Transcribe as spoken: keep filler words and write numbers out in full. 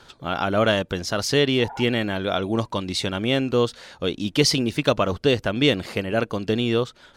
a, a la hora de pensar series? ¿Tienen al, algunos condicionamientos? ¿Y qué significa para ustedes también generar contenidos